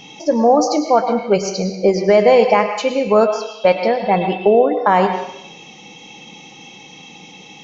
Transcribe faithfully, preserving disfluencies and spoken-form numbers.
The most important question is whether it actually works better than the old high